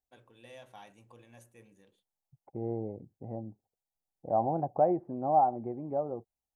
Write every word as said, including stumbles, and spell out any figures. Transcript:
الكلية فعايزين كل الناس تنزل. اوكي، فهمت. عموما كويس ان هو عم جايبين جودة